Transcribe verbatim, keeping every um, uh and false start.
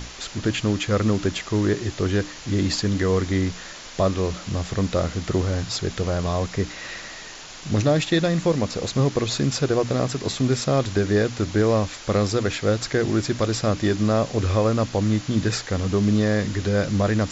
Skutečnou černou tečkou je i to, že její syn Georgij padl na frontách druhé světové války. Možná ještě jedna informace. osmého prosince devatenáct set osmdesát devět byla v Praze ve Švédské ulici padesát jedna odhalena pamětní deska na domě, kde Marina